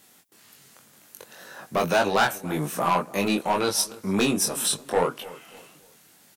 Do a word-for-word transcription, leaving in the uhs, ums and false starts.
But that left me without any honest means of support.